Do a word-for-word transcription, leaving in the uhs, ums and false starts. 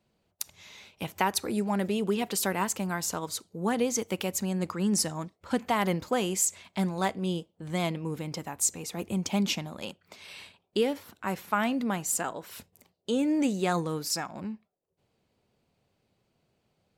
If that's where you want to be, we have to start asking ourselves, what is it that gets me in the green zone? Put that in place and let me then move into that space, right? Intentionally. If I find myself in the yellow zone,